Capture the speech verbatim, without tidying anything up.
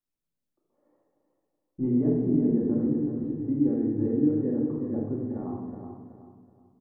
Negli anni immediatamente successivi al risveglio era scoppiato il caos.